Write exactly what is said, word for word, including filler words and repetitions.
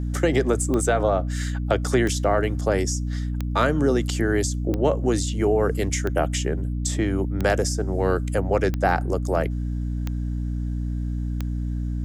bring it. Let's let's have a, a clear starting place. I'm really curious, what was your introduction to medicine work and what did that look like?